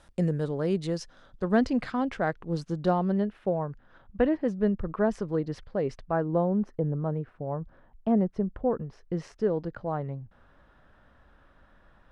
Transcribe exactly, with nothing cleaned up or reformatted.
In the Middle Ages, the renting contract was the dominant form, but it has been progressively displaced by loans in the money form, and its importance is still declining.